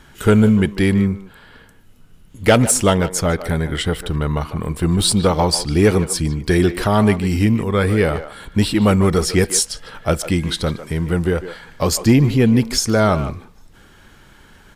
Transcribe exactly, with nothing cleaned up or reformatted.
können mit denen ganz lange Zeit keine Geschäfte mehr machen und wir müssen daraus Lehren ziehen. Dale Carnegie hin oder her. Nicht immer nur das Jetzt als Gegenstand nehmen. Wenn wir aus dem hier nichts lernen,